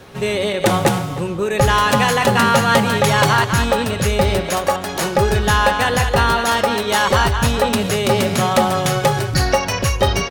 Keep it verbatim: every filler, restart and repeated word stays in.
देव घुंघुर लागल कांवरिया कीन देव घुंघुर लागल कांवरिया कीन देव।